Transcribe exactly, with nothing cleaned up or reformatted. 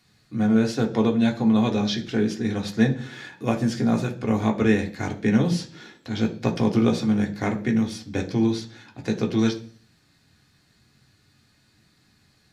Jmenuje se podobně jako mnoho dalších převislých rostlin. Latinský název pro habr je Carpinus, takže tato odrůda se jmenuje Carpinus betulus a to je to důležité